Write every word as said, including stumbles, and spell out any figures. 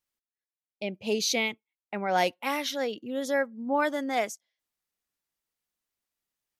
impatient and we're like, Ashley, you deserve more than this.